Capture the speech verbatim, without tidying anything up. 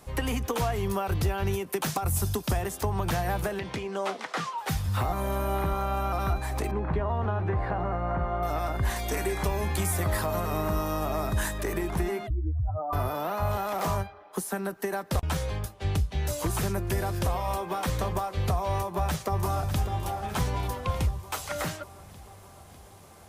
Italy ਤੋਂ ਆਈ ਮਰ ਜਾਣੀ ਤੇ ਪਰਸ ਤੂੰ ਪੈਰਿਸ ਤੋਂ ਮੰਗਾਇਆ ਵੈਲੈਂਟੀਨੋ ਹਾਂ ਤੈਨੂੰ ਕਿਉਂ ਨਾ ਦਿਖਾ ਤੇਰੇ ਤੋਂ ਕੀ ਸਿੱਖਾਂ ਤੇਰੇ ਤੇ ਕੀ ਲਿਖਾਂ ਹੁਸਨ ਤੇਰਾ ਹੁਸਨ ਤੇਰਾ ਤੌਬਾ ਤੌਬਾ ਤੌਬਾ ਤੌਬਾ